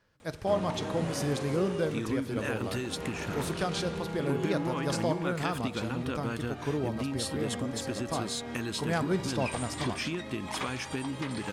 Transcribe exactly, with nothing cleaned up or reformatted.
Ett par matcher kommer Sirius ligga under med tre fyra bollar. Och så kanske ett par spelare vet att jag startar den här matchen med tanke på corona-spel. Kommer jag ändå inte starta nästa match.